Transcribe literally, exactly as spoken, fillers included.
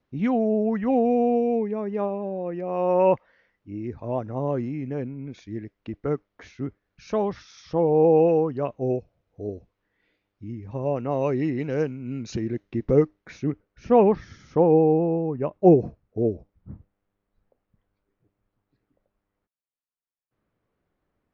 Juu, juu, ja, ja, ja. Ihanainen silkkipöksy, sosso ja oho. Ihanainen silkkipöksy, sosso ja oho.